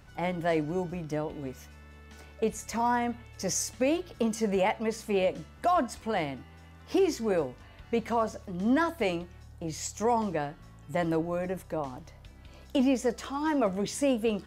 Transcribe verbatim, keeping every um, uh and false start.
and they will be dealt with. It's time to speak into the atmosphere God's plan, His will, because nothing is stronger than the Word of God. It is a time of receiving